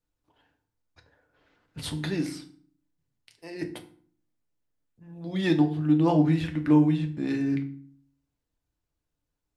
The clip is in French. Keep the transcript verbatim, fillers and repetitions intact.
Elles sont grises. Et t- oui et non. Le noir, oui. Le blanc, oui. Mais